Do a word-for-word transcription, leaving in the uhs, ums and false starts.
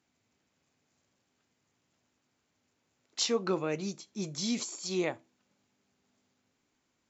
че говорить иди все